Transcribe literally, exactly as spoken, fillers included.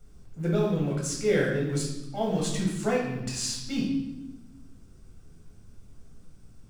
The nobleman looked scared and was almost too frightened to speak.